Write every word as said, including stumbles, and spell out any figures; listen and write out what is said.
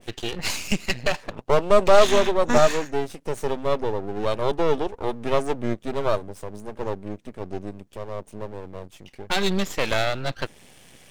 Peki. Ondan daha zor olan daha böyle değişik tasarımlar da olabilir. Yani o da olur. O biraz da büyüklüğüne var mesela. Biz ne kadar büyüklük o dediğin dükkanı hatırlamıyorum ben çünkü. Abi mesela ne kadar